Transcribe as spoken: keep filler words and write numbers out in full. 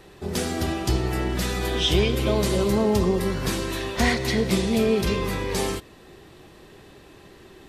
J'ai tant d'amour à te donner.